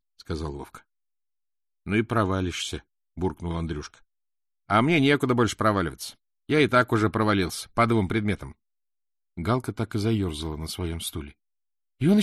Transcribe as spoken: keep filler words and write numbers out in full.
— сказал Вовка. — Ну и провалишься, — буркнул Андрюшка. — А мне некуда больше проваливаться. Я и так уже провалился по двум предметам. Галка так и заерзала на своем стуле.